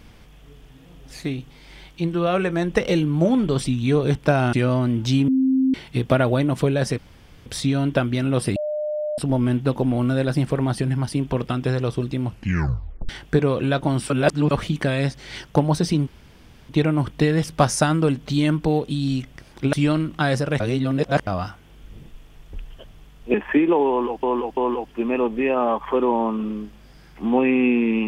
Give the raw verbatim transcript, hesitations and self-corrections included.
Sí, indudablemente el mundo siguió esta acción. Jimmy, eh, Paraguay no fue la excepción, también lo siguió en su momento como una de las informaciones más importantes de los últimos tiempos. Pero la consola lógica es cómo se sintieron ustedes pasando el tiempo y la acción a ese respecto. ¿Dónde estaba? Eh, sí, los lo, lo, lo, lo primeros días fueron muy